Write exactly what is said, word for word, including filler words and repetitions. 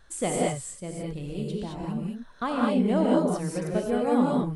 says, said the page, bowing. I am in no one's service but your own.